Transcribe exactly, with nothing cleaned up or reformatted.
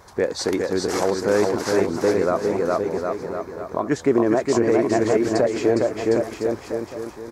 Better see it through the cold feed, you can see even bigger that, bigger that, bigger that. I'm just giving him extra heat, extra protection.